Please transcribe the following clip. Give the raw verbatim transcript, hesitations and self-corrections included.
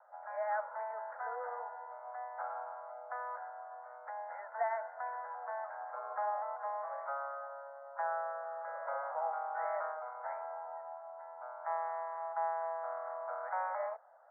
Every clue is like you pull away, almost set free. But it ain't